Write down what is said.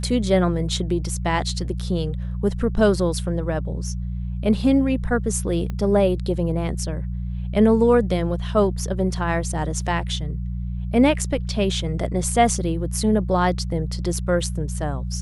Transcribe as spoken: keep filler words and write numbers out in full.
two gentlemen should be dispatched to the king with proposals from the rebels, and Henry purposely delayed giving an answer, and allured them with hopes of entire satisfaction, an expectation that necessity would soon oblige them to disperse themselves.